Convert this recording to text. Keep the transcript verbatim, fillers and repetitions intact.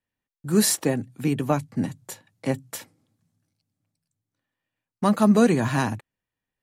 Gusten vid vattnet ett. Man kan börja här.